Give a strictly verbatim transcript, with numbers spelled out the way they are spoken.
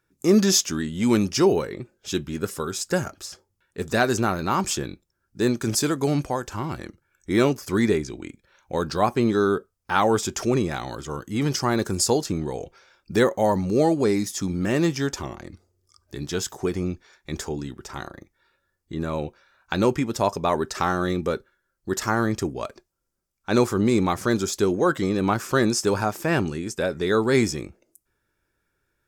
industry you enjoy should be the first steps. If that is not an option, then consider going part-time, you know, three days a week, or dropping your hours to twenty hours, or even trying a consulting role. There are more ways to manage your time than just quitting and totally retiring. You know, I know people talk about retiring, but retiring to what? I know for me, my friends are still working and my friends still have families that they are raising.